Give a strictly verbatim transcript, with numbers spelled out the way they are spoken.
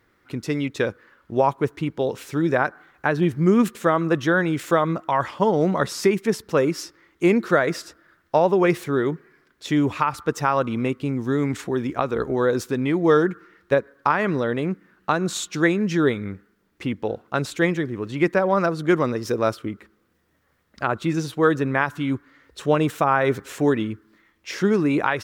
continue to walk with people through that as we've moved from the journey from our home, our safest place in Christ, all the way through to hospitality, making room for the other, or as the new word that I am learning, unstrangering people. Unstrangering people. Did you get that one? That was a good one that he said last week. Uh, Jesus' words in Matthew twenty-five forty, truly I